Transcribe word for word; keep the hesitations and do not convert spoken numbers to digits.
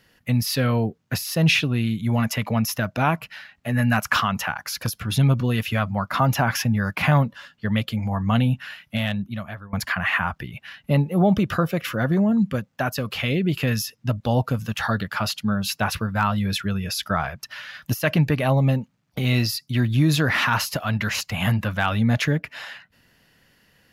And so essentially you want to take one step back, and then that's contacts, because presumably if you have more contacts in your account, you're making more money, and you know everyone's kind of happy. And it won't be perfect for everyone, but that's okay, because the bulk of the target customers, that's where value is really ascribed. The second big element is your user has to understand the value metric.